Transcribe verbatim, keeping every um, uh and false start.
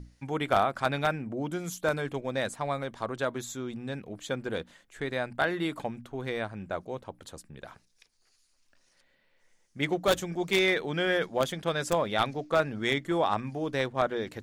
안보리가 가능한 모든 수단을 동원해 상황을 바로잡을 수 있는 옵션들을 최대한 빨리 검토해야 한다고 덧붙였습니다. 미국과 중국이 오늘 워싱턴에서 양국 간 외교 안보 대화를 개최했습니다.